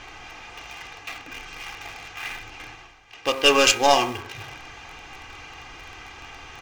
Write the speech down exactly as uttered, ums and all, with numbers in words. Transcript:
But there was one